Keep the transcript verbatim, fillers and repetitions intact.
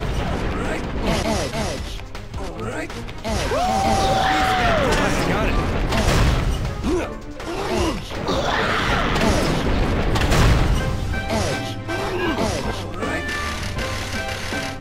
Right. Edge. Edge. Right. Edge. Edge. Got it. Edge. Edge. Edge. Edge. Right.